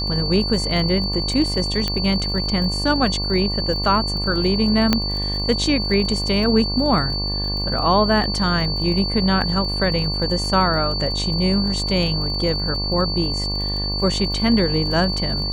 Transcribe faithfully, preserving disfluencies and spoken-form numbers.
When the week was ended, the two sisters began to pretend so much grief at the thoughts of her leaving them that she agreed to stay a week more. But all that time, Beauty could not help fretting for the sorrow that she knew her staying would give her poor Beast, for she tenderly loved him,